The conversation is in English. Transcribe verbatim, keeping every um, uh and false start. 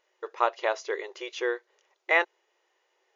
your podcaster and teacher, and